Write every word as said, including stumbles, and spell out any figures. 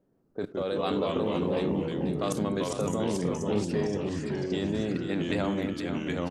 escritório lá no Bruno, aí eu faço uma meditação, porque ele, ele realmente é um